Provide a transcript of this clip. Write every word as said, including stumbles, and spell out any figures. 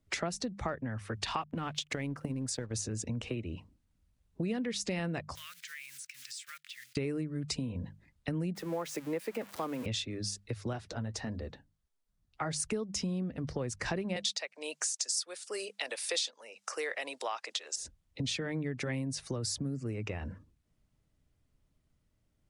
trusted partner for top-notch drain cleaning services in Katy. We understand that clogged drains can disrupt your daily routine and lead to more significant plumbing issues if left unattended. Our skilled team employs cutting-edge techniques to swiftly and efficiently clear any blockages, ensuring your drains flow smoothly again.